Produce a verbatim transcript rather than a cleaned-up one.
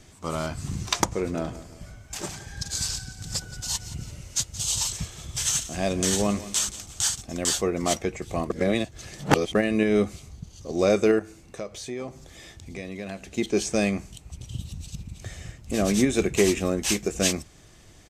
but I put in a, I had a new one. I never put it in my pitcher pump. So this brand new leather cup seal. Again, you're gonna have to keep this thing, you know, use it occasionally to keep the thing